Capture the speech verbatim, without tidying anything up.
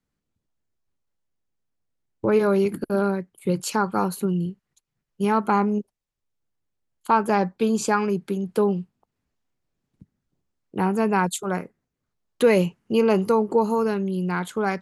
我有一个诀窍告诉你，你要把米放在冰箱里冰冻，然后再拿出来。对，你冷冻过后的米拿出来